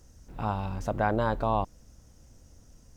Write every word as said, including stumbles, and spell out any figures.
สัปดาห์หน้าก็